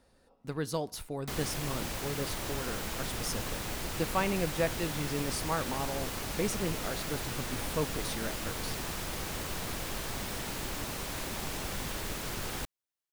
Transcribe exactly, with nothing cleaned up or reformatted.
The results for this month or this quarter are specific. Defining objectives using the SMART model basically are supposed to help you focus your efforts.